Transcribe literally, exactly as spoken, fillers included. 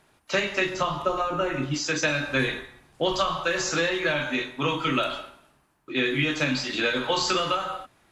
tek tek tahtalardaydı hisse senetleri. O tahtaya sıraya girerdi brokerlar, üye temsilcileri. O sırada